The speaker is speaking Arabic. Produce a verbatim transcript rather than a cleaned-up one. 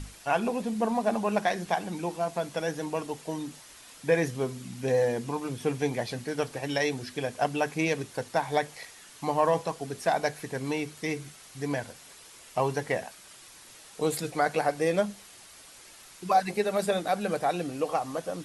على لغة البرمجة أنا بقول لك عايز أتعلم لغة، فأنت لازم برضو تكون دارس ببروبلم سولفنج عشان تقدر تحل أي مشكلة تقابلك. هي بتفتح لك مهاراتك وبتساعدك في تنمية إيه دماغك أو ذكائك. وصلت معاك لحد هنا؟ وبعد كده مثلا قبل ما أتعلم اللغة عامة